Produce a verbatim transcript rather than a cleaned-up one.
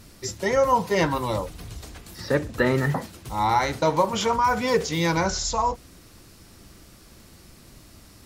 Tem ou não tem, Manuel? Sempre tem, né? Ah, então vamos chamar a vinhetinha, né? Solta.